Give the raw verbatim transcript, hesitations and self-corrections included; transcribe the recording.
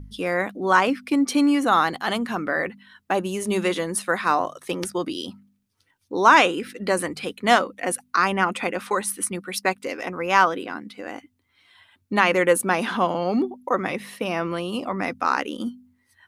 Here, life continues on unencumbered by these new visions for how things will be. Life doesn't take note as I now try to force this new perspective and reality onto it. Neither does my home or my family or my body.